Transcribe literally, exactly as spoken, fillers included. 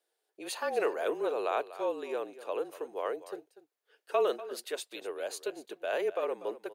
He was hanging around with a lad called Leon Cullen from Warrington. Cullen has just been arrested in Dubai about a month ago.